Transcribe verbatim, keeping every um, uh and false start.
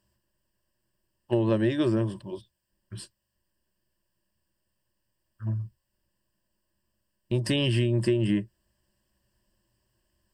Com os amigos, né? Com os- Entendi, entendi.